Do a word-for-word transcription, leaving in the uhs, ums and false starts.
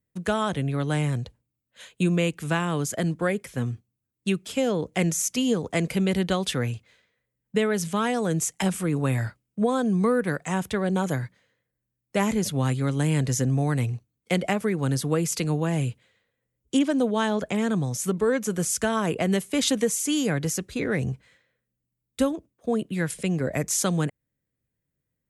of God in your land. You make vows and break them. You kill and steal and commit adultery. There is violence everywhere, one murder after another. That is why your land is in mourning, and everyone is wasting away. Even the wild animals, the birds of the sky, and the fish of the sea are disappearing. Don't point your finger at someone